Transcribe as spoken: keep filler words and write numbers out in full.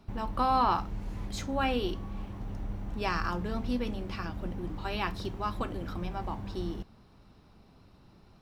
แล้วก็ช่วยอย่าเอาเรื่องพี่ไปนินทาคนอื่นเพราะอย่าคิดว่าคนอื่นเขาไม่มาบอกพี่